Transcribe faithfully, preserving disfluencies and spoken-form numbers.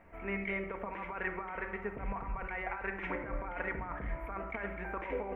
Nindento fama bari bari ndiche samo amba naye ari ndi mwita bari ma sometimes this is for